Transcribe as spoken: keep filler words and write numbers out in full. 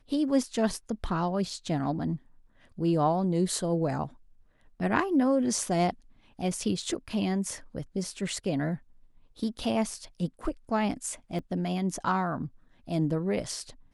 He was just the polished gentleman we all knew so well. But I noticed that, as he shook hands with Mister Skinner, he cast a quick glance at the man's arm and the wrist,